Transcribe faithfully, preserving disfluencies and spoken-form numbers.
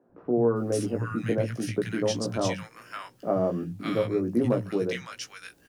before and maybe have a few connections, but you don't know how. Um, you don't really do much with it.